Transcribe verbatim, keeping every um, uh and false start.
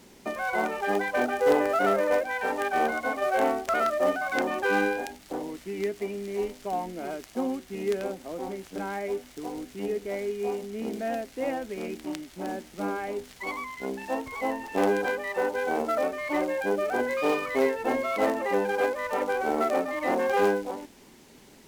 Zoetier bin ich gegangen, Zoetier hat mich frei, Zoetier geh ich nicht mehr, der Weg ist mir weit.